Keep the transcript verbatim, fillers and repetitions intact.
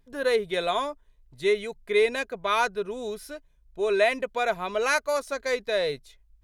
स्तब्ध रहि गेलहुँ जे यूक्रेनक बाद रूस पोलैंड पर हमला कऽ सकैत अछि।